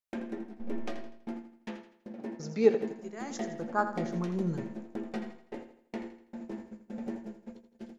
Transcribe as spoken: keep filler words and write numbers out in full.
Сбер, ты теряешь, когда какаешь малины?